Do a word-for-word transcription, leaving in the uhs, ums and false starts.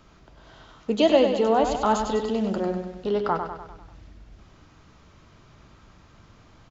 Где родилась Астрид Лингрен или как?